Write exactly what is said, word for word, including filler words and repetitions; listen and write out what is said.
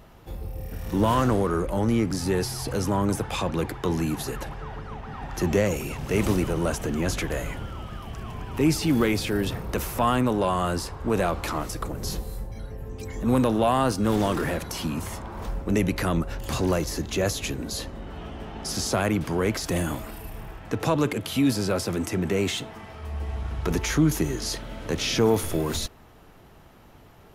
Law and order only exists as long as the public believes it. Today, they believe it less than yesterday. They see racers defying the laws without consequence. And when the laws no longer have teeth, when they become polite suggestions, society breaks down. The public accuses us of intimidation. But the truth is that show of force